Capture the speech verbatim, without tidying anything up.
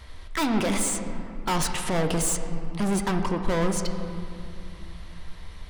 "Angus," asked Fergus, as his uncle paused,